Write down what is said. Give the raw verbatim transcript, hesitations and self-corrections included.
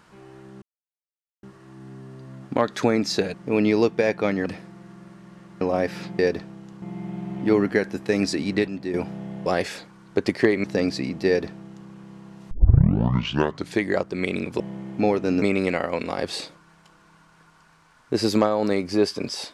Mark Twain said, when you look back on your life, did, you'll regret the things that you didn't do, life, but to create things that you did. It's not to figure out the meaning of life, more than the meaning in our own lives. This is my only existence.